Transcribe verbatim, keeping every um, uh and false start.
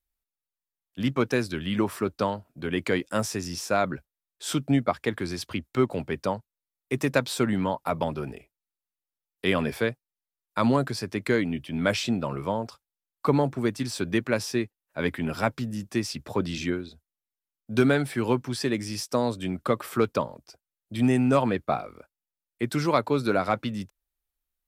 L'hypothèse de l'îlot flottant, de l'écueil insaisissable, soutenue par quelques esprits peu compétents, était absolument abandonnée. Et en effet, à moins que cet écueil n'eût une machine dans le ventre, comment pouvait-il se déplacer avec une rapidité si prodigieuse? De même fut repoussée l'existence d'une coque flottante, d'une énorme épave, et toujours à cause de la rapidité